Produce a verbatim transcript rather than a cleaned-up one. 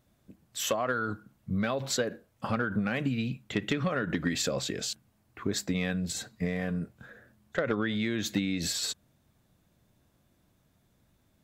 solder melts at one hundred ninety to two hundred degrees Celsius. Twist the ends and try to reuse these